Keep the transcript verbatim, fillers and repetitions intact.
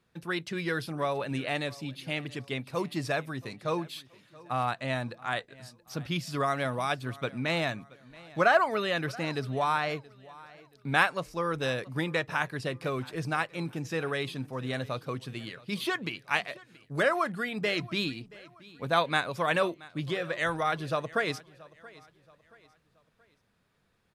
three, two years in a row, and the N F C Championship game. Coach is everything. Coach, uh, and I, some pieces around Aaron Rodgers. But, man, what I don't really understand is why Matt LaFleur, the Green Bay Packers head coach, is not in consideration for the N F L Coach of the Year. He should be. I, where would Green Bay be without Matt LaFleur? I know we give Aaron Rodgers all the praise.